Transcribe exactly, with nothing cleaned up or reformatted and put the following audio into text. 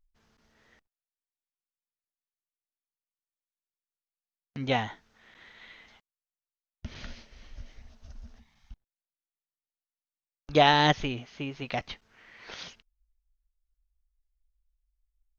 Ya. Ya, sí, sí, sí, cacho.